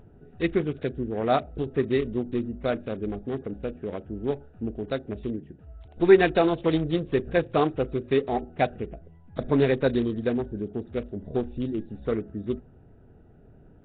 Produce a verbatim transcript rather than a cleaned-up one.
et que je serai toujours là pour t'aider. Donc n'hésite pas à le faire dès maintenant, comme ça tu auras toujours mon contact, ma chaîne YouTube. Trouver une alternance sur LinkedIn, c'est très simple, ça se fait en quatre étapes. La première étape, bien évidemment, c'est de construire son profil et qu'il soit le plus optimal.